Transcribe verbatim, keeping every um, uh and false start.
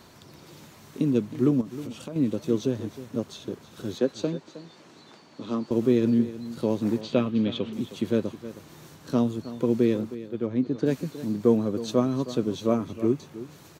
in de bloemen verschijnen. Dat wil zeggen dat ze gezet zijn. We gaan proberen nu, het gewas in dit stadium is of ietsje verder, gaan we ze proberen er doorheen te trekken. Want die bomen hebben het zwaar gehad, ze hebben zwaar gebloeid.